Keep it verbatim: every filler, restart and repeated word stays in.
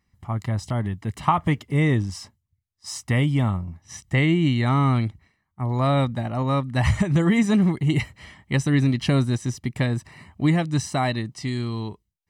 Podcast started. The topic is stay young. Stay young. I love that. I love that. The reason we, I guess the reason you chose this is because we have decided to